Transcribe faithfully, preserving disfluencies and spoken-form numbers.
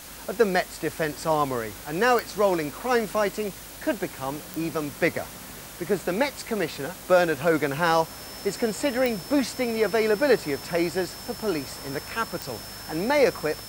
of the Met's defence armoury, and now its role in crime fighting could become even bigger, because the Met's Commissioner, Bernard Hogan-Howe, is considering boosting the availability of tasers for police in the capital and may equip